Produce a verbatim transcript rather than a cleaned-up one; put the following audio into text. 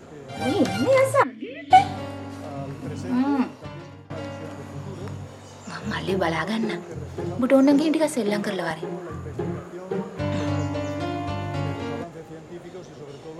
Ini asante. මම මල්ලි බලා ගන්න. ඔබට ඕන නම් ගිහින් ටිකක් සෙල්ලම් කරලා වරේ.